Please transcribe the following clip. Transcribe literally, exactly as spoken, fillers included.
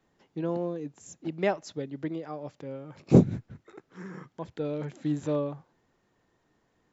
You know it's it melts when you bring it out of the of the freezer